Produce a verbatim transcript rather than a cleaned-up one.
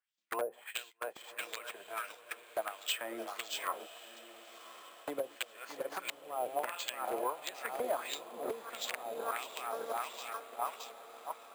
Then I'll change the world. Anybody? Yes, I can. Yes, I can.